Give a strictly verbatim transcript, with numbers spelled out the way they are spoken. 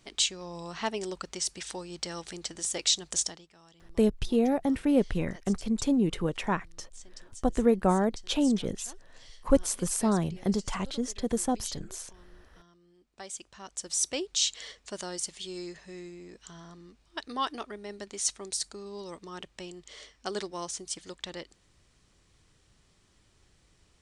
that you're having a look at this before you delve into the section of the study guide. They appear and reappear and continue to attract, but the regard changes, quits the sign and attaches to the substance. Basic parts of speech, for those of you who um, might not remember this from school, or it might have been a little while since you've looked at it.